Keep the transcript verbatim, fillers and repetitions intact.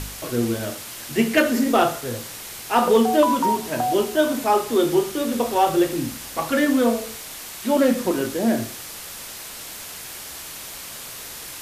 हुए हैं। दिक्कत इसी बात से है, आप बोलते हो कि झूठ है, बोलते हो कि फालतू है, बोलते हो कि बकवास है, लेकिन पकड़े हुए हो, क्यों नहीं छोड़ देते हैं?